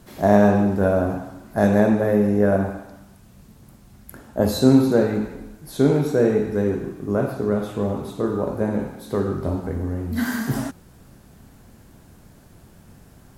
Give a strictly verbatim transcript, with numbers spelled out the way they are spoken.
And uh, and then they, uh, as soon as they, as soon as they, they left the restaurant, it started, then it started dumping rain.